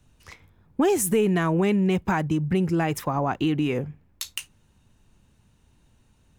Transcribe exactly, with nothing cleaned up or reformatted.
Wednesday na when NEPA dey bring light for our area.